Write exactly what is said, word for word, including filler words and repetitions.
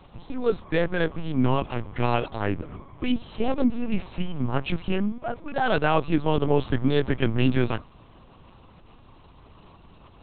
He was definitely not a god either. We haven't really seen much of him, but without a doubt he's one of the most significant mages